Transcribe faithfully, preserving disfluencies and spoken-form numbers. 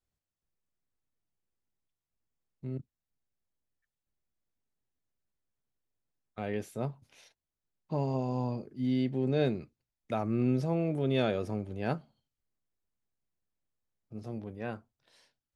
음, 알겠어. 어, 이분은 남성분이야, 여성분이야? 남성분이야.